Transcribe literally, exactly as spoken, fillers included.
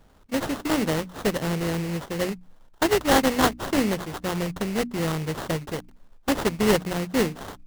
Missus Munday, said Annie uneasily, I would rather not see Missus Wilmington with you on this subject. I should be of no use.